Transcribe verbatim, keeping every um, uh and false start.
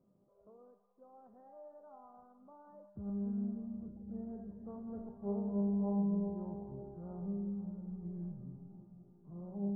Put your head on my head, some like a full on the ocean.